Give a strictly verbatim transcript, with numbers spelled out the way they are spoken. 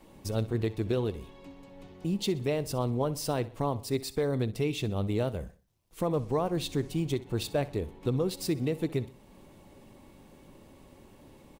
is unpredictability. Each advance on one side prompts experimentation on the other. From a broader strategic perspective, the most significant